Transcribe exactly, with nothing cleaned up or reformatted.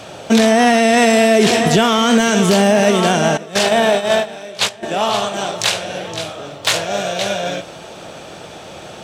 Ey canım Zeynep, ey canım